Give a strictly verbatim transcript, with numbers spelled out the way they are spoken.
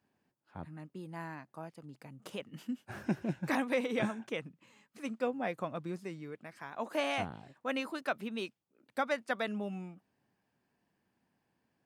ดังนั้นปีหน้าก็จะมีการเข็น การพยายามเข็นซิงเกิลใหม่ของ Abuse the Youth นะคะโอเควันนี้คุยกับพี่มิกก็เป็นจะเป็นมุม